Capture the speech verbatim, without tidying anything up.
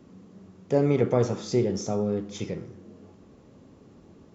tell me the price of sweet and sour chicken